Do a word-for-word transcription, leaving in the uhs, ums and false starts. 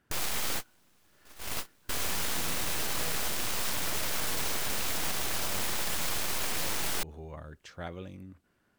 who are traveling